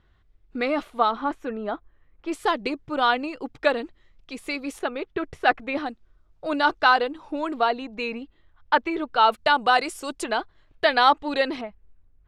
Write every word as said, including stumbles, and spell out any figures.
ਮੈਂ ਅਫਵਾਹਾਂ ਸੁਣੀਆਂ ਕੀ ਸਾਡੇ ਪੁਰਾਣੇ ਉਪਕਰਨ ਕਿਸੇ ਵੀ ਸਮੇਂ ਟੁੱਟ ਸਕਦੇ ਹਨ। ਉਨ੍ਹਾਂ ਕਾਰਨ ਹੋਣ ਵਾਲੀ ਦੇਰੀ ਅਤੇ ਰੁਕਾਵਟਾਂ ਬਾਰੇ ਸੋਚਣਾ ਤਣਾਅਪੂਰਨ ਹੈ।